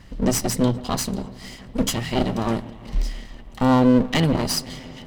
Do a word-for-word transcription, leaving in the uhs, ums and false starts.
This is not possible, which I hate about it. Um, anyways,